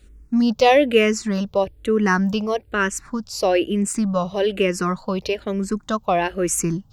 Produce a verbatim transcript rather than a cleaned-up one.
Metre gauge ৰে'লপথটো লামডিঙত পাঁচ foot ছয় inch বহল গেজৰ সৈতে সংযুক্ত কৰা হৈছিল।